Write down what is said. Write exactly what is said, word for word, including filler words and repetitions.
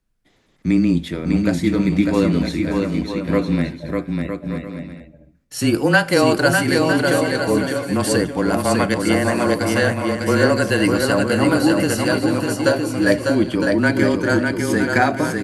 Mi nicho, Mi nunca ha sido nicho, mi nunca ha tipo de sido mi música, tipo de música, rock metal, rock metal, rock metal. Sí, una que Sí, otra, una sí le que otra, sí le por, escucho, no sé, por la por, no fama sé, que por la tienen o fama lo que que sea, tienen o lo que porque es sea, lo que te digo, o porque es sea, lo que aunque te no digo, me o sea, guste, aunque si no me algo me guste, gusta, la escucho, la una que escucho, otra una que se otra escapa. se